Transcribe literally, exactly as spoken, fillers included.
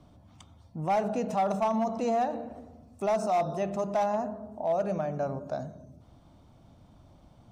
Verb की third form होती है, प्लस ऑब्जेक्ट होता है और रिमाइंडर होता है।